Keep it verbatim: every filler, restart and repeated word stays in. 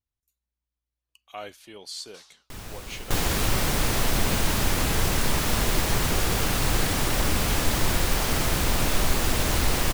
I feel sick. What should I do?